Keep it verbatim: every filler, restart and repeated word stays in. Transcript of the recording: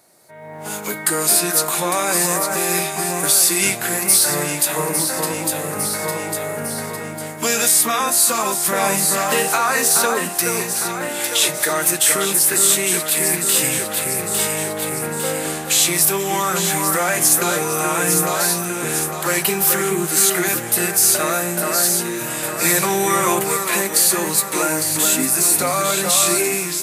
But girl sits quietly, her secrets untold, with a smile so bright and eyes so deep. She guards the truths that she can keep. She's the one who writes the lines, breaking through the scripted signs. In a world where pixels blend, she's the start and she's